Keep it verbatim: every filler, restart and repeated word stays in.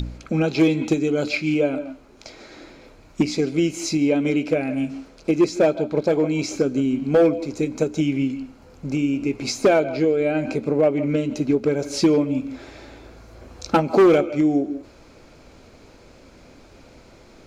un agente della C I A, i servizi americani, ed è stato protagonista di molti tentativi di depistaggio e anche probabilmente di operazioni ancora più